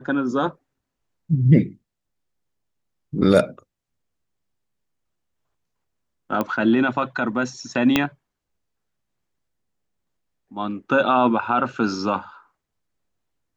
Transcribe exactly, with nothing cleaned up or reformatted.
كان الظهر. لا. طب خلينا أفكر بس ثانية. منطقة بحرف الظهر.